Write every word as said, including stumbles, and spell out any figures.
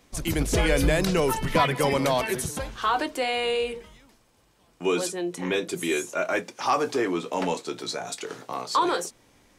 Even C N N knows we got it going on. It's Hobbit Day was, was meant to be a. I, I, Hobbit Day was almost a disaster, honestly. Almost.